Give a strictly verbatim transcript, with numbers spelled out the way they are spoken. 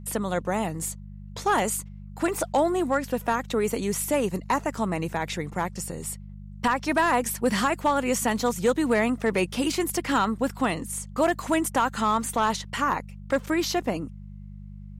similar brands. Plus, Quince only works with factories that use safe and ethical manufacturing practices. Pack your bags with high-quality essentials you'll be wearing for vacations to come with Quince. Go to quince.com slash pack for free shipping.